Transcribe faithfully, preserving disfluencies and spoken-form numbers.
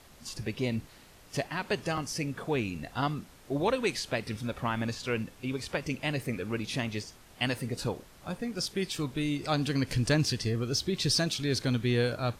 to begin, to ABBA Dancing Queen. Um, what are we expecting from the Prime Minister, and are you expecting anything that really changes anything at all? I think the speech will be, I'm going to condense it here, but the speech essentially is going to be a, a